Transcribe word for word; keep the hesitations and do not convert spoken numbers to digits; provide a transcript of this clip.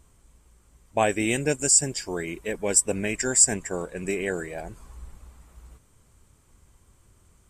By the end of the century it was the major centre in the area.